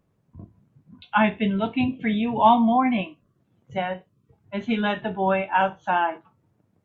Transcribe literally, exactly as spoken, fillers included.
"I've been looking for you all morning," he said, as he led the boy outside.